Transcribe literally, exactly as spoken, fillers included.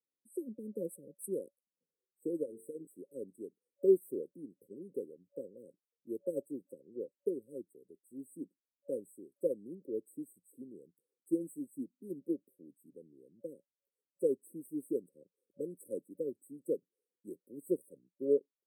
上班到啥子？虽然三起案件都锁定同一个人办案，也大致掌握被害者的资讯，但是在民国七十七年监视器并不普及的年代，在弃尸现场能采集到基证也不是很多，